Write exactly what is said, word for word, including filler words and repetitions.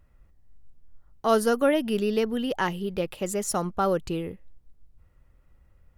অজগৰে গিলিলে বুলি আহি দেখে যে চম্পাৱতীৰ